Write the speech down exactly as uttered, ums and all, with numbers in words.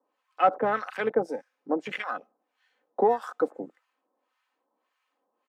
עד כאן החלק הזה, ממשיכים הלאה. כוח כפול